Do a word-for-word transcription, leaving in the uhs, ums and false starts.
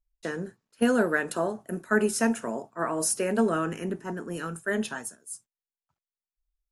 Taylor Rental, and Party Central are all stand-alone, independently owned franchises.